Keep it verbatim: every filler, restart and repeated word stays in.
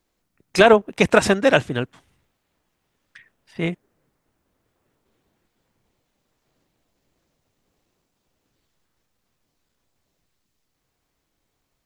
Claro, que es trascender al final. Sí,